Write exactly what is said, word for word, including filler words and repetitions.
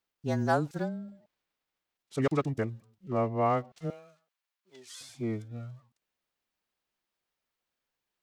I en l'altre se li ha posat un tel. La vaca és cega.